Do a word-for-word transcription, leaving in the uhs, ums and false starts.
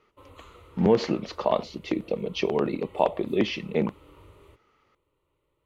Muslims constitute the majority of population in